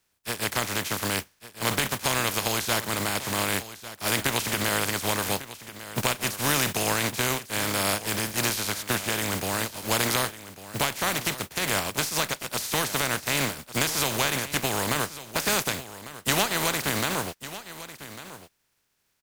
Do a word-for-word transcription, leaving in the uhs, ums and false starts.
a contradiction for me. I'm a big proponent of the holy sacrament of matrimony. I think people should get married. I think it's wonderful. But it's really boring too, and uh, it, it is just excruciatingly boring. Weddings are. By trying to keep the pig out, this is like a, a source of entertainment, and this is a wedding that people will remember. That's the other thing. You want your wedding to be memorable. You want your wedding to be memorable.